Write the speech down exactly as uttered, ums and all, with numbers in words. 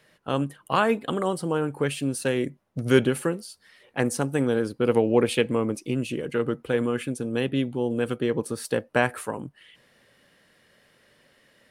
Um, I, I'm going to answer my own question and say the difference, and something that is a bit of a watershed moment in G I. Joe book play motions, and maybe we'll never be able to step back from.